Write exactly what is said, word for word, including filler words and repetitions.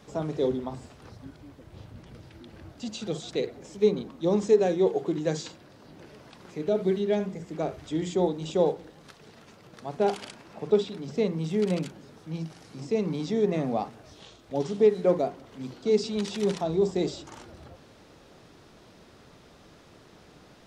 収めております。父としてすでによん世代を送り出し、セダ・ブリランテスが重賞に勝、また今年にせんにじゅうねん、にせんにじゅうねんはモズベッロが日系信州杯を制し、